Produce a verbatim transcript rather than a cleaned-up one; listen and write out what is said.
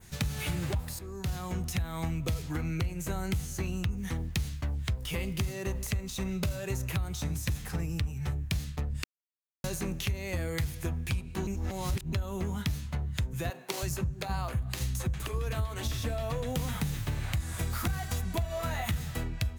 He walks around town but remains unseen. Can't get attention but his conscience is clean. Doesn't care if the people want to know. That boy's about to put on a show. Crutch boy,